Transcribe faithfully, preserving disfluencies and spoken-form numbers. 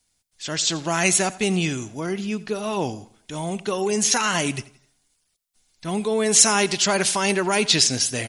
Starts to rise up in you. Where do you go? Don't go inside. Don't go inside to try to find a righteousness there.